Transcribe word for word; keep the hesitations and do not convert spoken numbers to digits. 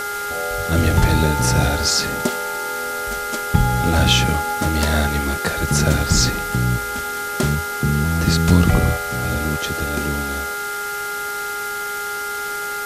la mia pelle alzarsi, lascio la mia anima accarezzarsi, ti sporgo alla luce della luna.